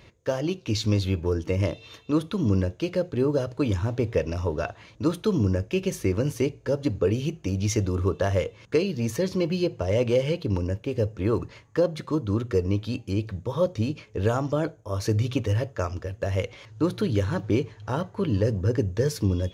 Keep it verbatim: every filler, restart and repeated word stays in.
काली किशमिश भी बोलते हैं। दोस्तों मुनक्के का प्रयोग आपको यहाँ पे करना होगा। दोस्तों मुनक्के के सेवन से कब्ज बड़ी ही तेजी से दूर होता है। कई रिसर्च में भी ये पाया गया है कि मुनक्के का प्रयोग कब्ज को दूर करने की एक बहुत ही रामबाण औषधि की तरह काम करता है। दोस्तों यहाँ पे आपको लगभग दस मुनक्के